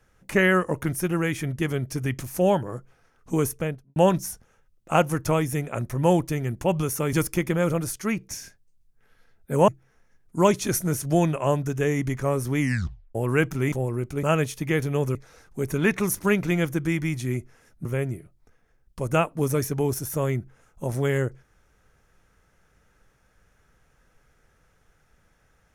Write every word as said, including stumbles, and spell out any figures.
care or consideration given to the performer who has spent months advertising and promoting and publicising. Just kick him out on the street. Now, righteousness won on the day because we, Paul Ripley, Paul Ripley, managed to get another with a little sprinkling of the B B G venue. But that was, I suppose, a sign of where